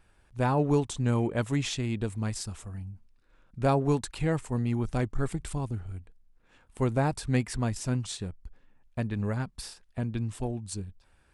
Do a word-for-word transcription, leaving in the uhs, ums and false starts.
Thou wilt know every shade of my suffering. Thou wilt care for me with thy perfect fatherhood, for that makes my sonship, and enwraps and enfolds it.